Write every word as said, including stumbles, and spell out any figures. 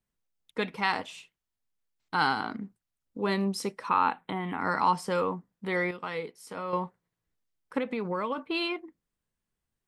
good catch. Um, Whimsicott and are also very light, so could it be Whirlipede?